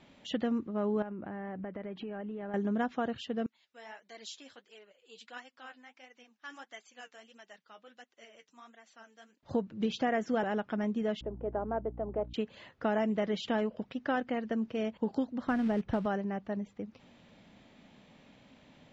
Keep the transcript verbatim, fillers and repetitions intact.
شدم و او هم به درجه عالی اول نمره فارغ شدم و در رشته خود هیچگاه کار نکردیم. اما تحصیلات عالی ما در کابل به اتمام رساندم. خب بیشتر از او علاقه‌مندی داشتم که ادامه بدم، گرچه کارم در رشته حقوقی کار کردم که حقوق بخوانم ولی پا بال نتونستم.